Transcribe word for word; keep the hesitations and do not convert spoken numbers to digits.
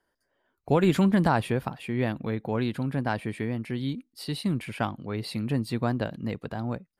国立中正大学法学院为国立中正大学学院之一，其性质上为行政机关的内部单位。